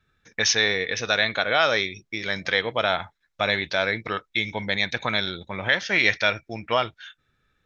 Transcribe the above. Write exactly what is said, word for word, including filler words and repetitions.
ese, esa tarea encargada y, y la entrego para, para evitar impro- inconvenientes con el, con los jefes y estar puntual.